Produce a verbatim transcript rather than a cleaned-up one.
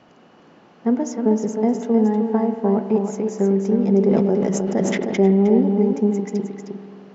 Number seven is S two nine five four eight six zero D and the date of birth is third January nineteen sixty.